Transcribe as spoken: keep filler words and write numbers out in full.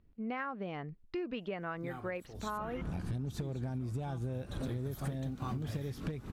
Now then, do begin on your grapes, Polly. Dacă nu se organizează, vedeți că nu se respectă.